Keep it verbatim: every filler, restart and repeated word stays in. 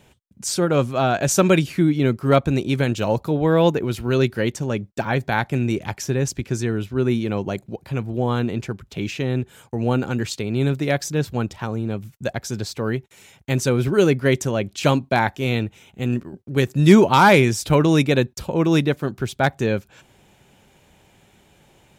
sort of uh, as somebody who, you know, grew up in the evangelical world, it was really great to like dive back in the Exodus, because there was really, you know, like w- kind of one interpretation or one understanding of the Exodus, one telling of the Exodus story. And so it was really great to like jump back in and with new eyes, totally get a totally different perspective